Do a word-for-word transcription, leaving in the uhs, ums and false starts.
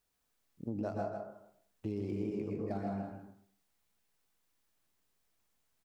لا. ايه ايه يعني؟